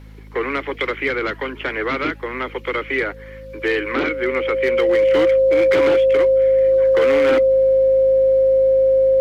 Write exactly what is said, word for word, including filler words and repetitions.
con una fotografía de la Concha Nevada, con una fotografía del mar, de unos haciendo windsurf, un camastro, con una